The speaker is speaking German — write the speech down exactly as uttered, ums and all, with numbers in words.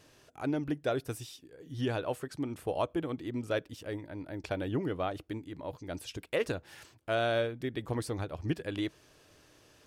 anderen Blick, dadurch, dass ich hier halt aufgewachsen bin und vor Ort bin und eben seit ich ein, ein, ein kleiner Junge war, ich bin eben auch ein ganzes Stück älter, äh, den, den Comic-Song halt auch miterlebt.